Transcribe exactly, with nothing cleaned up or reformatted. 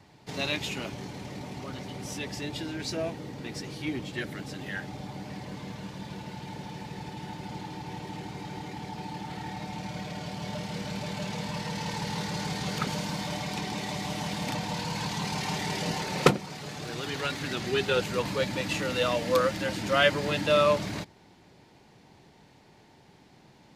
That extra, what is it, six inches or so makes a huge difference in here. Let me run through the windows real quick, make sure they all work. There's a driver window.